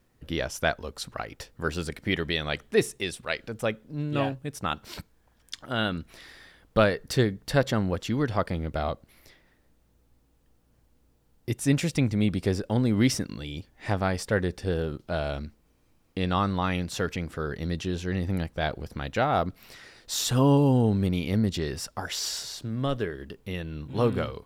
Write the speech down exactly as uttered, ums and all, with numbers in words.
yes, that looks right, versus a computer being like, this is right. It's like, no, yeah. it's not. Um, but to touch on what you were talking about, it's interesting to me because only recently have I started to, um, in online searching for images or anything like that with my job, so many images are smothered in logo.